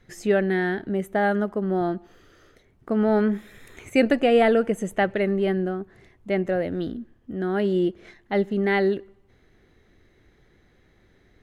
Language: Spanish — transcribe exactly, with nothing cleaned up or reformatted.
funciona, me está dando como, como, siento que hay algo que se está aprendiendo dentro de mí, ¿no? Y al final